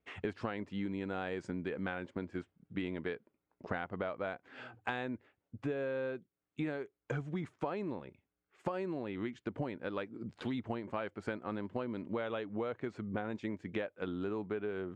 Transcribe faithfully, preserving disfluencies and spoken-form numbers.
is trying to unionize, and the management is being a bit crap about that. And the, you know, have we finally, finally reached the point at like three point five percent unemployment where like workers are managing to get a little bit of